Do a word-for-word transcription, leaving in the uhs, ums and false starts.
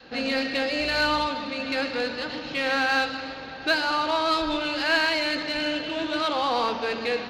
يهديك إلى ربك فتخشى فأراه الآية الكبرى فكذب